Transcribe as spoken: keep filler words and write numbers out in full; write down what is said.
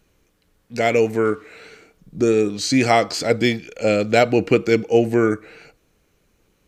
got over the Seahawks. I think uh, that will put them over